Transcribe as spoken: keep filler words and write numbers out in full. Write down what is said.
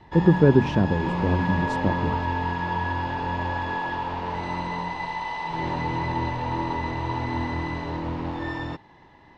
They prefer the shadows rather than the spotlight.